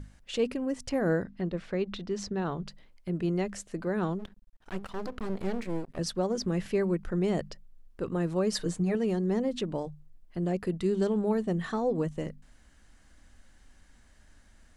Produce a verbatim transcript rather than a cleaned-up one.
Shaken with terror and afraid to dismount and be next the ground, I called upon Andrew as well as my fear would permit, but my voice was nearly unmanageable, and I could do little more than howl with it.